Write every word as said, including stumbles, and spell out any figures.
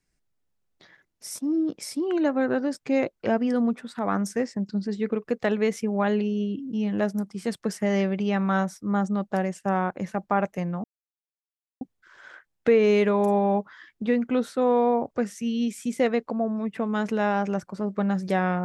Sí, sí, la verdad es que ha habido muchos avances, entonces yo creo que tal vez igual y, y en las noticias pues se debería más, más notar esa, esa parte, ¿no? Pero yo incluso, pues sí, sí se ve como mucho más las, las cosas buenas ya